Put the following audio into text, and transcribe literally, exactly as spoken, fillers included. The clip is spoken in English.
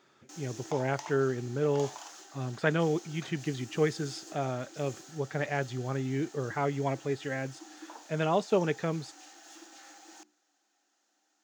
You know, before, after, in the middle, um, 'cause I know YouTube gives you choices, uh, of what kinda ads you wanna u or how you wanna place your ads, and then also when it comes